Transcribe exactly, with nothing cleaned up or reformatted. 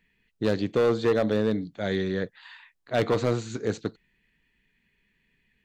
Y allí todos llegan, ven, hay, hay, hay cosas espectaculares